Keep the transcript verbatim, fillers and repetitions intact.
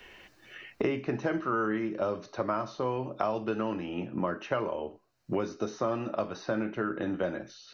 A contemporary of Tommaso Albinoni, Marcello was the son of a senator in Venice.